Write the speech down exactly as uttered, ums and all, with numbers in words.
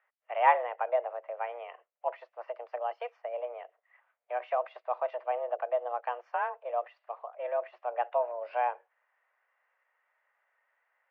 реальная победа в этой войне. Общество с этим согласится или нет? И вообще общество хочет войны до победного конца, или общество, или общество готово уже